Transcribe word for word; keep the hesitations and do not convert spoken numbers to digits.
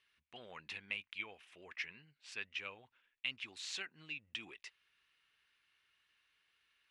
"Born to make your fortune," said Joe, "and you'll certainly do it."